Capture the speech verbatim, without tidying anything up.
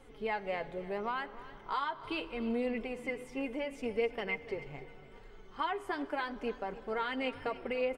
किया गया दुर्व्यवहार आपकी इम्यूनिटी से सीधे सीधे कनेक्टेड है। हर संक्रांति पर पुराने कपड़े,